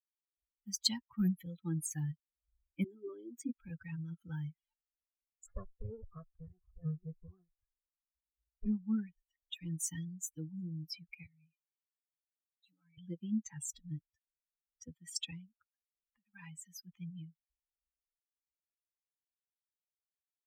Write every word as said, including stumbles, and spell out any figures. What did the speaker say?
As Jack Kornfield once said, in the loyalty program of life, stop very often to know his worth. Your worth transcends the wounds you carry. You are a living testament to the strength that rises within you.